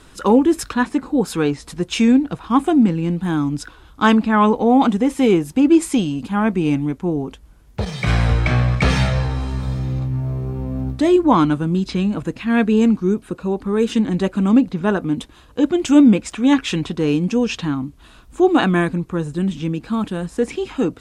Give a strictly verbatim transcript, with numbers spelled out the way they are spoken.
It's oldest classic horse race to the tune of half a million pounds. I'm Carol Orr and this is B B C Caribbean Report. Day one of a meeting of the Caribbean Group for Cooperation and Economic Development opened to a mixed reaction today in Georgetown. Former American President Jimmy Carter says he hopes